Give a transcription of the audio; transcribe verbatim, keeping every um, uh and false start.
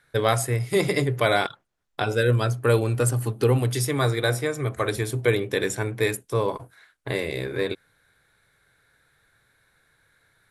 de base para hacer más preguntas a futuro. Muchísimas gracias, me pareció súper interesante esto eh, del